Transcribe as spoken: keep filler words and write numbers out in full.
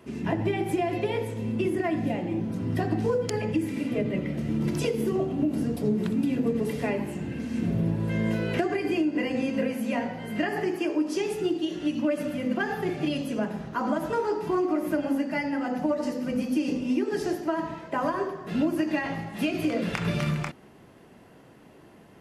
Опять и опять из роялей, как будто из клеток, птицу музыку в мир выпускать. Добрый день, дорогие друзья! Здравствуйте, участники и гости двадцать третьего областного конкурса музыкального творчества детей и юношества «Талант, музыка, дети».